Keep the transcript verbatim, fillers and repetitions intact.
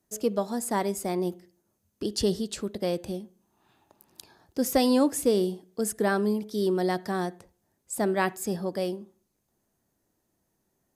उसके बहुत सारे सैनिक पीछे ही छूट गए थे। तो संयोग से उस ग्रामीण की मुलाकात सम्राट से हो गई।